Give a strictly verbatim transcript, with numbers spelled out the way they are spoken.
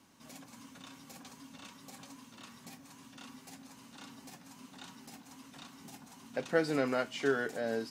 At present, I'm not sure as